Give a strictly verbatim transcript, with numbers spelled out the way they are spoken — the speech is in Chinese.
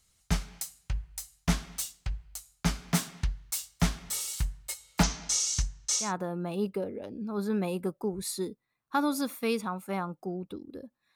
下的每一个人或是每一个故事，他都是非常非常孤独的。